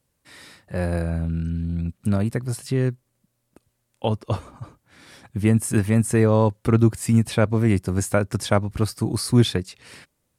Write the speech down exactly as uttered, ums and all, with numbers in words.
No i tak w zasadzie o, o, więc, więcej o produkcji nie trzeba powiedzieć, to, wysta- to trzeba po prostu usłyszeć.